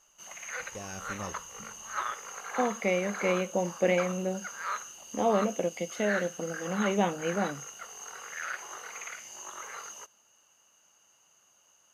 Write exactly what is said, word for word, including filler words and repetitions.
ya final. Ok, ok, comprendo. No, bueno, pero qué chévere, por lo menos ahí van, ahí van.